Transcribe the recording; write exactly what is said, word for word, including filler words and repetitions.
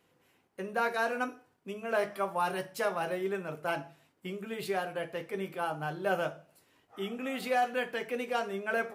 എന്താ കാരണം? നിങ്ങളെയൊക്കെ വരച്ച വരയിൽ നിർത്താൻ ഇംഗ്ലീഷുകാരുടെ ടെക്നിക്കാ നല്ലത്. ഇംഗ്ലീഷുകാരുടെ ടെക്നിക്കാ നിങ്ങളെ